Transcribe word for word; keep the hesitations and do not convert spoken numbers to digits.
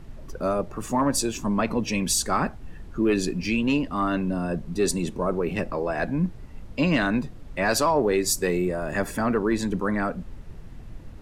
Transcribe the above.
uh, performances from Michael James Scott, who is Genie on uh, Disney's Broadway hit Aladdin. And, as always, they uh, have found a reason to bring out